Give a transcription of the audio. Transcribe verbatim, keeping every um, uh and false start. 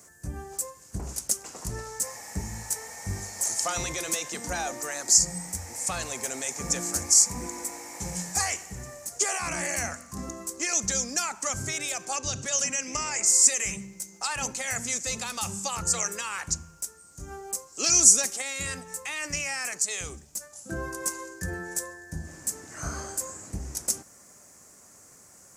I'm finally gonna make you proud, Gramps. I'm finally gonna make a difference. Hey! Get out of here! You do not graffiti a public building in my city! I don't care if you think I'm a fox or not! Lose the can and the attitude!